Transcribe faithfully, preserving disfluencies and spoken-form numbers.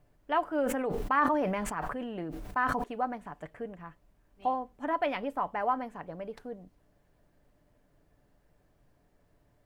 แล้วคือสรุปป้าเขาเห็นแมงสาบขึ้นหรือป้าเขาคิดว่าแมงสาบจะขึ้นคะเพราะเพราะถ้าเป็นอย่างที่สองแปลว่าแมงสาบยังไม่ได้ขึ้น